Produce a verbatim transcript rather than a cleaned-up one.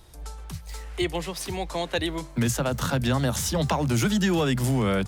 Et bonjour Simon, comment allez-vous ? Mais ça va très bien, merci. On parle de jeux vidéo avec vous, euh,